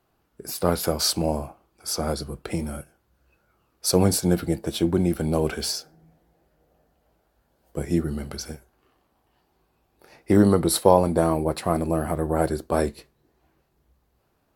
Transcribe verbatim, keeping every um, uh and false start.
It starts out small, the size of a peanut, so insignificant that you wouldn't even notice. But he remembers it. He remembers falling down while trying to learn how to ride his bike.